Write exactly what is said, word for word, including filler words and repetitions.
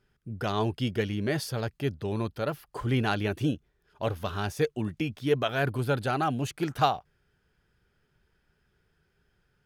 گاؤں کی گلی میں سڑک کے دونوں طرف کھلی نالیاں تھیں اور وہاں سے الٹی کیے بغیر گزر جانا مشکل تھا۔